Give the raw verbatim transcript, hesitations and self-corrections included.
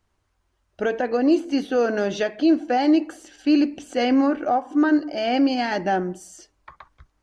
Protagonisti sono Joaquin Phoenix, Philip Seymour Hoffman e Amy Adams.